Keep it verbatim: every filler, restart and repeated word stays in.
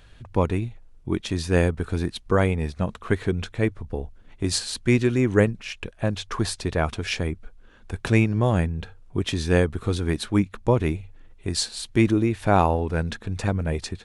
body, which is there because its brain is not quick and capable, is speedily wrenched and twisted out of shape. The clean mind, which is there because of its weak body, is speedily fouled and contaminated.